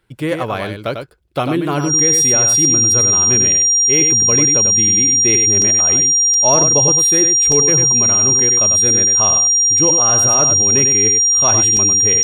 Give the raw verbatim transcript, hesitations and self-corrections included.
کے اوائل تک تمل ناڈو کے سیاسی منظرنامے میں ایک بڑی تبدیلی دیکھنے میں آئی اور بہت سے چھوٹے حکمرانوں کے قبضے میں تھا جو آزاد ہونے کے خواہشمند تھے۔